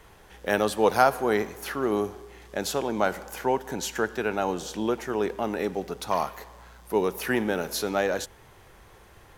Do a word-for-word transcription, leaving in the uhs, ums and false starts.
And I was about halfway through, and suddenly my throat constricted, and I was literally unable to talk for about three minutes. And I, I